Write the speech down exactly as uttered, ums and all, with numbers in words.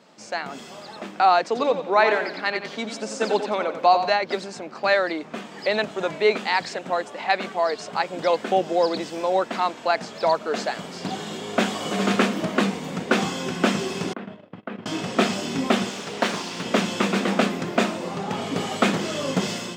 sound. Uh, it's a little brighter and it kind of keeps the cymbal tone above that, gives it some clarity. And then for the big accent parts, the heavy parts, I can go full bore with these more complex, darker sounds.